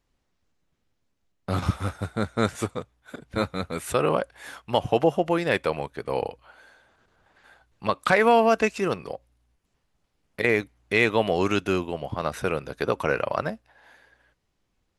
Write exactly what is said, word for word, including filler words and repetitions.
そう、それは、まあ、ほぼほぼいないと思うけど、まあ、会話はできるの。英英語もウルドゥー語も話せるんだけど、彼らはね。